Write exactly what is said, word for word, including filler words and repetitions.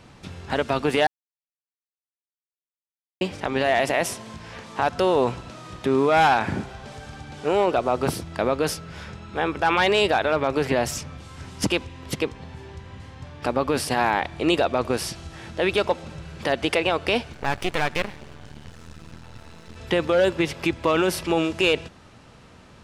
Aduh bagus ya. Sambil saya S S. Satu, dua. Uh, nggak bagus, nggak bagus. Main pertama ini nggak terlalu bagus guys. Skip, skip. Nggak bagus. Nah, ini nggak bagus. Tapi cukup. Dan tiketnya oke. Lagi terakhir. Dan boleh bagi bonus mungkin.